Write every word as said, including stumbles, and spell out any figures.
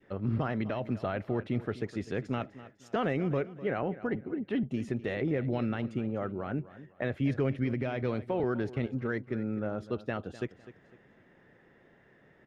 uh, Miami Dolphin side, fourteen for sixty-six. Not stunning, but, you know, pretty, pretty decent day. He had one nineteen-yard run. And if he's going to be the guy going forward, as Kenyon Drake and uh, slips down to six.